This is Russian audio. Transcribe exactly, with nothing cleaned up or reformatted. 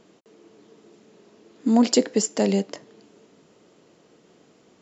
мультик пистолет